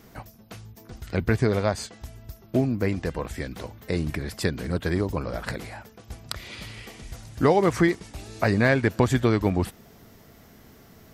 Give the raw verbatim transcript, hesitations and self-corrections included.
No. El precio del gas, un veinte por ciento e increciendo, y no te digo con lo de Argelia. Luego me fui a llenar el depósito de combustible